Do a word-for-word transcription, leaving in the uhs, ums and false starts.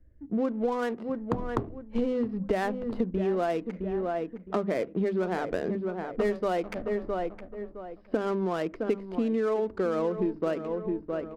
would want would want his death to be like to be like okay, here's what happened. Here's what happened. There's like there's like there's like some like sixteen year old girl who's like who's like